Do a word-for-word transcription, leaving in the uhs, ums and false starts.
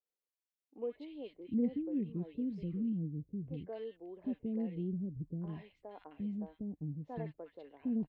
مجھے یہ دیکھ کر بڑی مایوسی ہوئی کہ کل بوڑھا بھکاری آہستہ آہستہ سڑک پر چل رہا تھا۔